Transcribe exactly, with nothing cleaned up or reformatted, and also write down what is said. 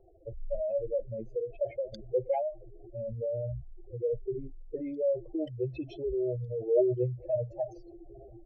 It's uh, got a nice little Cheshire. I can look at it, and uh, we got a pretty, pretty uh, cool vintage little you know, rolled ink kind of text.